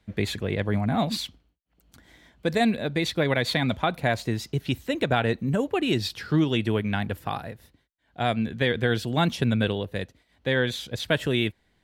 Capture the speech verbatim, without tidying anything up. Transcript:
basically everyone else. But then uh, basically what I say on the podcast is, if you think about it, nobody is truly doing nine to five. Um, there, there's lunch in the middle of it. There's, especially